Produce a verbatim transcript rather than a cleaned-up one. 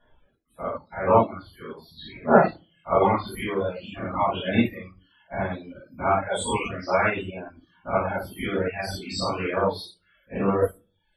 uh, I love Master Phil's speaking. Right. I want to feel that he can accomplish anything and not have social anxiety and not have to feel that he has to be somebody else in order